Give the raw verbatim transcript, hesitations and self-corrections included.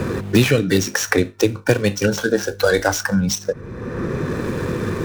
Visual Basic Scripting permette inoltre di effettuare task amministrativi.